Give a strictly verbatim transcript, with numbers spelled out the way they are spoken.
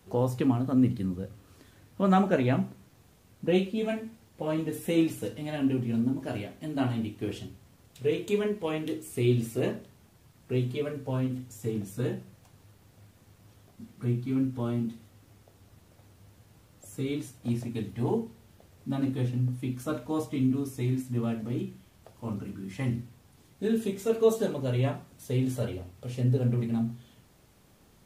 കോസ്റ്റുമാണ് തന്നിരിക്കുന്നത്. അപ്പോൾ നമുക്കറിയാം ബ്രേക്ക് ഈവൻ പോയിന്റ് സെയിൽസ് എങ്ങനെ കണ്ടുപിടിക്കണം നമുക്കറിയാം. എന്താണ് അതിൻ്റെ equation? Break even point sales break even point sales break even point sales is equal to എന്താണ് equation? Fixed cost into sales divide by contribution. ഇതിൽ ഫിക്സഡ് കോസ്റ്റ് നമുക്കറിയാം, സെയിൽസ് അറിയാം. പക്ഷെ എന്ത് കണ്ടുപിടിക്കണം?